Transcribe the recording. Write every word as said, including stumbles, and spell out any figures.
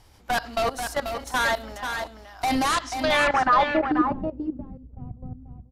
but most but of most the time, no. And that's and where that's when, where I, when I give you